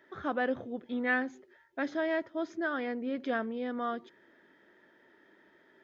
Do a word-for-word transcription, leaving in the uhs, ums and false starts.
خبر خوب این است و شاید حسن آینده جمعی ما